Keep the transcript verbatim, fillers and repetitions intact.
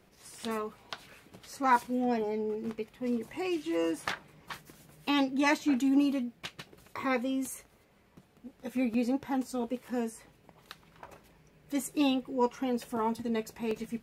So slap one in between your pages. And yes, you do need to have these if you're using pencil, because this ink will transfer onto the next page if you